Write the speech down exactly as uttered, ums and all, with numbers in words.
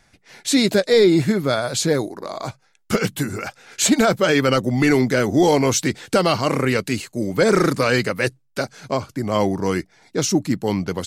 Siitä ei hyvää seuraa. Pötyä, sinä päivänä kun minun käy huonosti, tämä harja tihkuu verta eikä vettä, ahti nauroi ja suki pontevasti